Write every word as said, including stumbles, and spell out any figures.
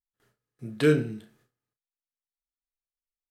dun.